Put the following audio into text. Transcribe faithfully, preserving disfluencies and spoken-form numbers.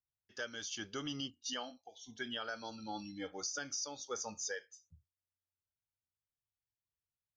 est à Monsieur Dominique Tian, pour soutenir l'amendement numéro cinq cent soixante-sept.